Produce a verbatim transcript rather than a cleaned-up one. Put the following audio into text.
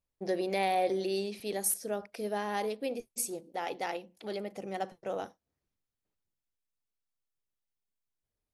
Indovinelli, filastrocche varie, quindi sì, dai, dai, voglio mettermi alla prova.